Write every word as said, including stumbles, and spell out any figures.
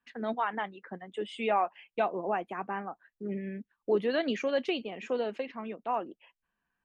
成的话，那你可能就需要要额外加班了。嗯，我觉得你说的这一点说的非常有道理。